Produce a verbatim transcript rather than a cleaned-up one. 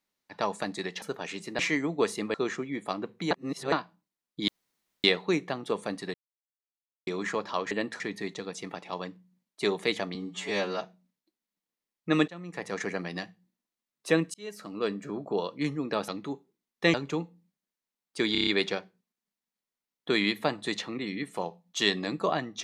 到犯罪的司法时间，但是如果行为特殊预防的必要也也会当作犯罪的。比如说逃税人退罪这个刑法条文就非常明确了。那么张明凯教授认为呢，将阶层论如果运用到程度当中，就意味着对于犯罪成立与否只能够按照